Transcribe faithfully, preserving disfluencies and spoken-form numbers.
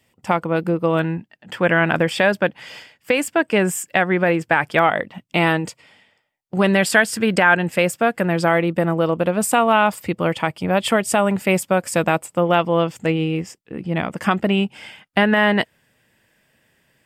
talk about Google and Twitter on other shows, but Facebook is everybody's backyard. And when there starts to be doubt in Facebook, and there's already been a little bit of a sell-off, people are talking about short selling Facebook. So that's the level of the, you know, the company. And then